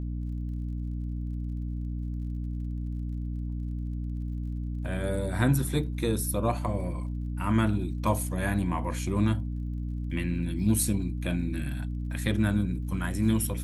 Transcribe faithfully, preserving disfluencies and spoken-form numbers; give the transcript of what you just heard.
آه، هانز فليك الصراحة عمل طفرة يعني مع برشلونة. من موسم كان آه، آخرنا كنا عايزين نوصل